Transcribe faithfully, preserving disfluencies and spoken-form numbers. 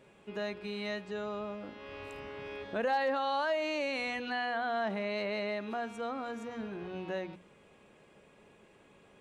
जिंदगी जो रहो न है मज़ो जिंदगी।